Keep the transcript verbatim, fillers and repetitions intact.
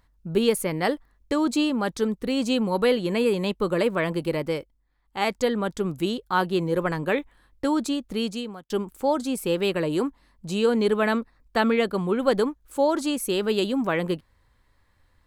BSNL two G மற்றும் three G mobile இணைய இணைப்புகளை வழங்குகிறது. ஏர்டெல் மற்றும் வி ஆகிய நிறுவனங்கள் டூ ஜி, த்ரீ ஜி மற்றும் ஃபோர் ஜி சேவைகளையும், ஜியோ நிறுவனம் தமிழகம் முழுவதும் ஃபோர் ஜி சேவையையும் வழங்கு.